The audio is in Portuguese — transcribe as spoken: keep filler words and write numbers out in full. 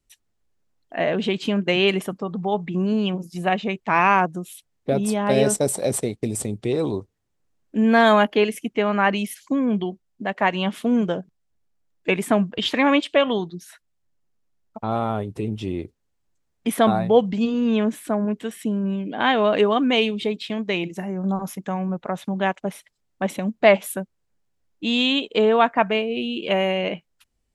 É, o jeitinho deles, são todos bobinhos, desajeitados. Gatos E aí eu. pés, essa, essa aí, aquele sem pelo? Não, aqueles que têm o nariz fundo, da carinha funda, eles são extremamente peludos. Ah, entendi. E são Ai, bobinhos, são muito assim. Ah, eu, eu amei o jeitinho deles. Aí eu, nossa, então o meu próximo gato vai, ser- vai ser um persa. E eu acabei. é,